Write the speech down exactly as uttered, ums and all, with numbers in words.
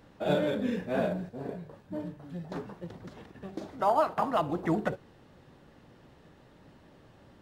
Đó là tấm lòng của chủ tịch.